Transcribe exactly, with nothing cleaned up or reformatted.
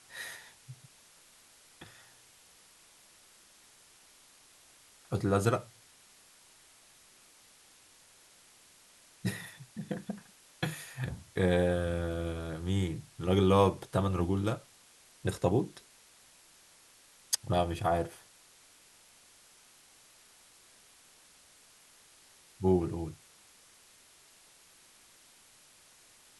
الحوت الازرق. آه مين الراجل اللي هو بثمان رجول ده؟ الاخطبوط. لا مش عارف. قول قول.